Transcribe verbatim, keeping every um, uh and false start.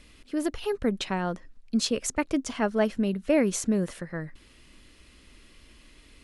He was a pampered child, and she expected to have life made very smooth for her.